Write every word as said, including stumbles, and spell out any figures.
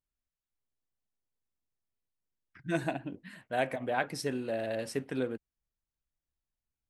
لا، كان بيعاكس الست اللي بت...